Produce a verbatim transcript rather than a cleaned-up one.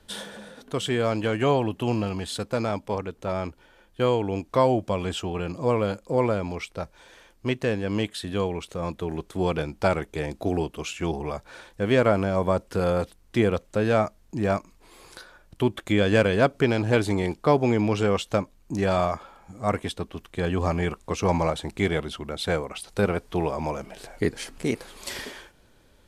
tosiaan jo joulutunnelmissa. Tänään pohditaan joulun kaupallisuuden ole, olemusta. Miten ja miksi joulusta on tullut vuoden tärkein kulutusjuhla. Ja vieraine ovat tiedottaja ja tutkija Jere Jäppinen Helsingin kaupunginmuseosta ja arkistotutkija Juha Nirkko Suomalaisen kirjallisuuden seurasta. Tervetuloa molemmille. Kiitos. Kiitos.